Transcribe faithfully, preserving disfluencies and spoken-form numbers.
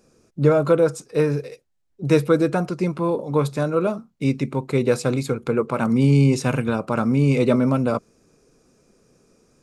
Yo me acuerdo, es- es- después de tanto tiempo gosteándola y tipo que ella se alisó el pelo para mí, se arreglaba para mí, ella me mandaba